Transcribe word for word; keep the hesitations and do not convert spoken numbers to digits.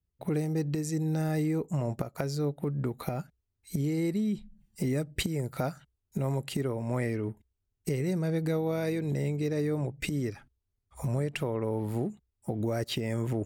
kulembedde zinnaayo mu mpaka z'okudduka y'eri eya pinka n'omukira omweru, era emabega waayo nnengerayo omupiira omwetooloovu ogwa kyenvu.